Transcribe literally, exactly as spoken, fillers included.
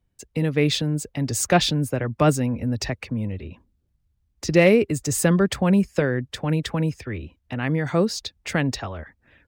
innovations, and discussions that are buzzing in the tech community. Today is December twenty-third, twenty twenty-three, and I'm your host, Trend Teller,